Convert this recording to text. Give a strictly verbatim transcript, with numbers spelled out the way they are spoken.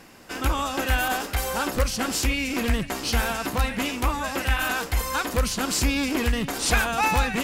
نورا هم پر شمشیرنی شب پای بیمارا هم پر شمشیرنی شب پای